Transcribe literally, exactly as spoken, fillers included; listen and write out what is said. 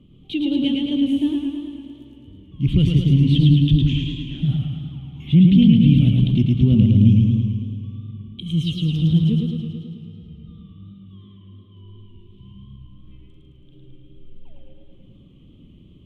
Tu me regardes comme ça? Des fois, cette émission me touche. J'aime bien le vivre à côté des doigts, Mélanie. Et c'est sur notre radio?